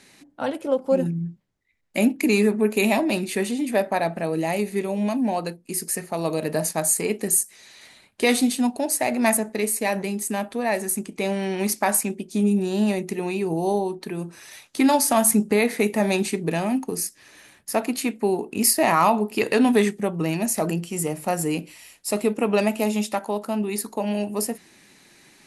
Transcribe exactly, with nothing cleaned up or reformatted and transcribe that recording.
Olha que loucura. Sim. É incrível, porque realmente hoje a gente vai parar para olhar e virou uma moda, isso que você falou agora das facetas, que a gente não consegue mais apreciar dentes naturais, assim, que tem um espacinho pequenininho entre um e outro, que não são, assim, perfeitamente brancos. Só que, tipo, isso é algo que eu não vejo problema se alguém quiser fazer. Só que o problema é que a gente está colocando isso como você